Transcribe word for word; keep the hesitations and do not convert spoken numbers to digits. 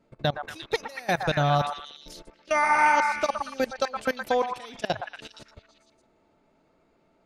Now keep it there, Bernard. Ah, stopping you, indulging fornicator.